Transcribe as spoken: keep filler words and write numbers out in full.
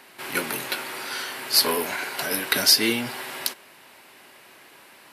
your boot. So as you can see,